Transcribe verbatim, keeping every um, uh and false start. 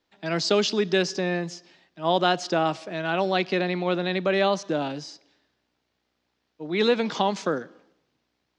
and are socially distanced and all that stuff, and I don't like it any more than anybody else does. But we live in comfort.